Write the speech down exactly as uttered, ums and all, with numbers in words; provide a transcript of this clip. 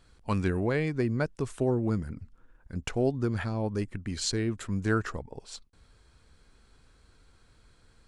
On their way, they met the four women and told them how they could be saved from their troubles.